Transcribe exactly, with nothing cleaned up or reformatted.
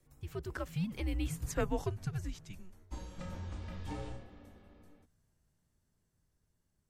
die Fotografien in den nächsten zwei Wochen zu besichtigen.